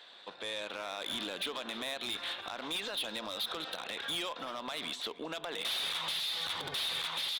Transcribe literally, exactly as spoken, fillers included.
Per uh, il giovane Merli Armisa, ci andiamo ad ascoltare Io non ho mai visto una balena.